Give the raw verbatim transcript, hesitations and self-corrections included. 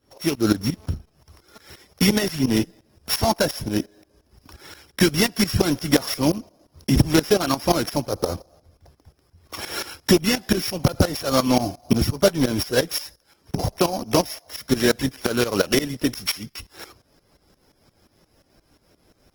partir de l'Oedipe, imaginer, fantasmer, que bien qu'il soit un petit garçon, il pouvait faire un enfant avec son papa. Que bien que son papa et sa maman ne soient pas du même sexe, pourtant, dans ce que j'ai appelé tout à l'heure la réalité psychique,